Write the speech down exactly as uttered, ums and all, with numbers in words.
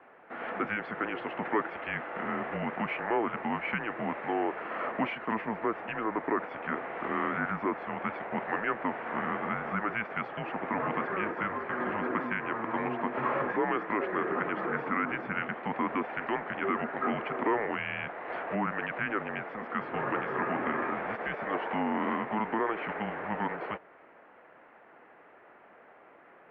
Надеемся, конечно, что практики будет очень мало, либо вообще не будет, но очень хорошо знать именно на практике реализацию вот этих вот моментов, взаимодействия служб, отработать медицинских служб спасения, потому что самое страшное, это, конечно, если родители или кто-то отдаст ребенка, не дай бог, он получит травму, и вовремя ни тренер, ни медицинская служба не сработает. Действительно, что город Барановичи был выбран